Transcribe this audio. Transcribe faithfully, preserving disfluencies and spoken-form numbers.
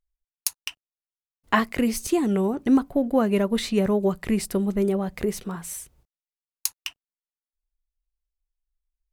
Akristiano nĩ makũngũagĩra gũciarwo gwa Kristo mũthenya wa Christmas.